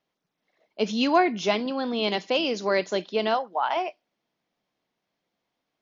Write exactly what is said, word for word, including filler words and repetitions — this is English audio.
If you are genuinely in a phase where it's like, you know what?